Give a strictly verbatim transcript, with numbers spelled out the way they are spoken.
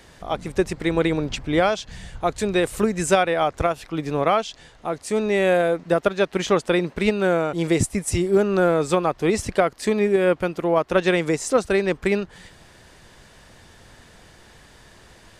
Activității primăriei municipiului Iași, acțiuni de fluidizare a traficului din oraș, acțiuni de atragere a turiștilor străini prin investiții în zona turistică, acțiuni pentru atragerea investițiilor străine prin